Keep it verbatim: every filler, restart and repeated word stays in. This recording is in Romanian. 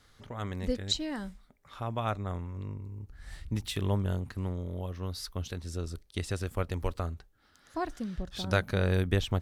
oameni. De ce? Habar n-am. Nici lumea încă nu a ajuns să conștientizează. Chestia asta e foarte importantă. Foarte important. Și dacă iubești